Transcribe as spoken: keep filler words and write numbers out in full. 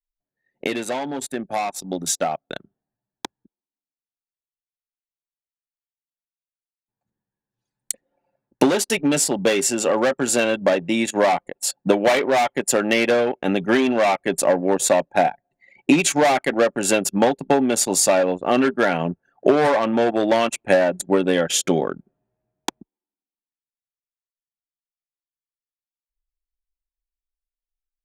It is almost impossible to stop them. Ballistic missile bases are represented by these rockets. The white rockets are NATO, and the green rockets are Warsaw Pact. Each rocket represents multiple missile silos underground or on mobile launch pads where they are stored.